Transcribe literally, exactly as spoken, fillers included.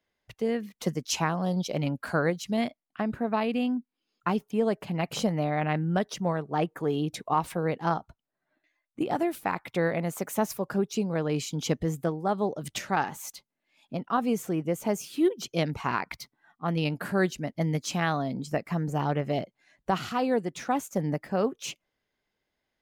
to the challenge and encouragement I'm providing, I feel a connection there and I'm much more likely to offer it up. The other factor in a successful coaching relationship is the level of trust. And obviously, this has huge impact on the encouragement and the challenge that comes out of it. The higher the trust in the coach,